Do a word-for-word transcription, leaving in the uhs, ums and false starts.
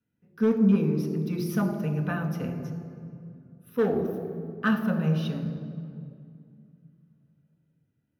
good news and do something about it. Fourth, affirmation.